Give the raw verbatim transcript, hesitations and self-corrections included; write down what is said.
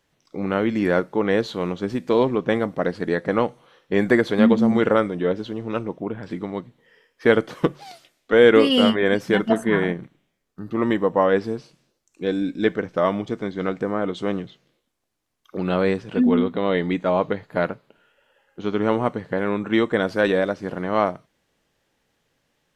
una habilidad con eso. No sé si todos lo tengan, parecería que no. Hay gente que sueña cosas muy Ujú. random. Yo a veces sueño unas locuras así como que, ¿cierto? Pero Sí, también es me ha cierto que, pasado. por ejemplo, mi papá a veces, él le prestaba mucha atención al tema de los sueños. Una vez recuerdo Ujú. que me había invitado a pescar. Nosotros íbamos a pescar en un río que nace allá de la Sierra Nevada.